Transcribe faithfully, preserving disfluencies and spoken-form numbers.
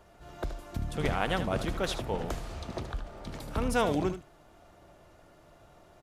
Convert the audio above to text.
저게 안양 맞을까 싶어. 항상 오른